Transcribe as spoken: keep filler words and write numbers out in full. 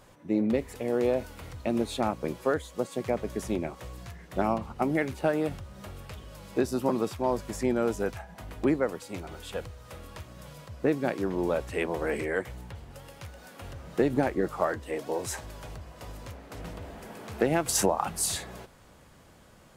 the mix area, and the shopping. First, let's check out the casino. Now, I'm here to tell you, this is one of the smallest casinos that we've ever seen on a ship. They've got your roulette table right here. They've got your card tables. They have slots.